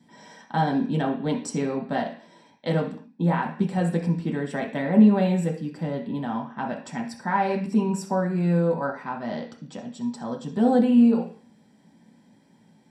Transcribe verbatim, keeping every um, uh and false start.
um, you know, went to, but it'll, yeah, because the computer's right there anyways, if you could, you know, have it transcribe things for you or have it judge intelligibility.